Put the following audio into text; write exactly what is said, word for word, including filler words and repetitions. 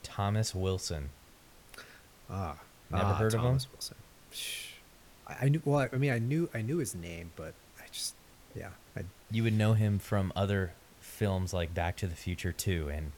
Thomas Wilson. Ah, never ah, heard Thomas of him. Wilson. I knew. Well, I mean, I knew I knew his name, but I just, yeah. I, you would know him from other films like Back to the Future two and